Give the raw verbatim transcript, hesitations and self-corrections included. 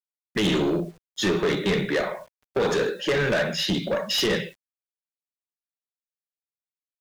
例如智慧电表或者天然气管线。